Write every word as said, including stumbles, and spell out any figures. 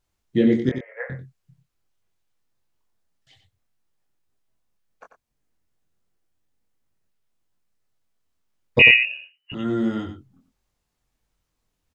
Yemekleri ha,